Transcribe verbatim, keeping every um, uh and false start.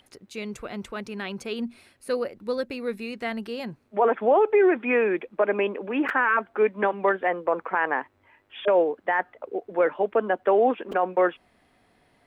June in twenty nineteen. So will it be reviewed then again? Well, it will be reviewed, but I mean, we have good numbers in Buncrana. So that we're hoping that those numbers